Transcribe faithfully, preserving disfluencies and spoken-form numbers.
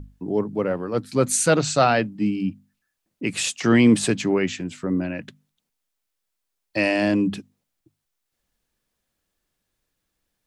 whatever. Let's let's set aside the extreme situations for a minute. And